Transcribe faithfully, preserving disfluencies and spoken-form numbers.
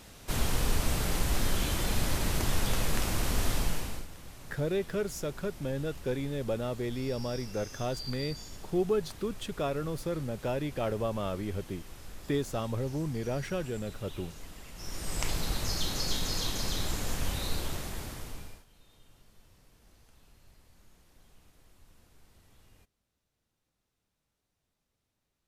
ખરેખર સખત મહેનત કરીને બનાવેલી અમારી દરખાસ્તને ખૂબ જ તુચ્છ કારણોસર નકારી કાઢવામાં આવી હતી, તે સાંભળવું નિરાશાજનક હતું.